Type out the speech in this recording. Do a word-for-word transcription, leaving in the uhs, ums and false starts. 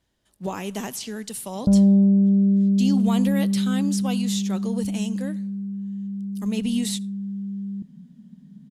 why that's your default? Do you wonder at times why you struggle with anger? Or maybe you